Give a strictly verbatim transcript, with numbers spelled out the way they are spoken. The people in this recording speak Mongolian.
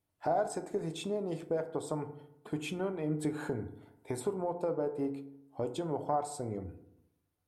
Хайр сэтгэл хичнээн их байх тусам төчнөө нь эмзэгхэн, тэсвэр муутай байдгийг хожим ухаарсан юм.